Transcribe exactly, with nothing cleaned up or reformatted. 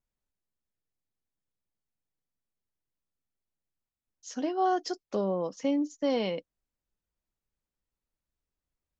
それはちょっと先生、